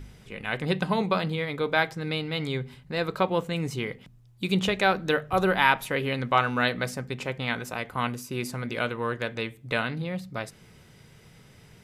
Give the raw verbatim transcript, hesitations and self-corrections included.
Here. Now I can hit the home button here and go back to the main menu, and they have a couple of things here. You can check out their other apps right here in the bottom right by simply checking out this icon to see some of the other work that they've done here. So by